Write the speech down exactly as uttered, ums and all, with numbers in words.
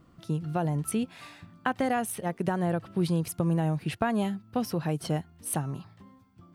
w Walencji. A teraz, jak dany rok później wspominają Hiszpanie, posłuchajcie sami.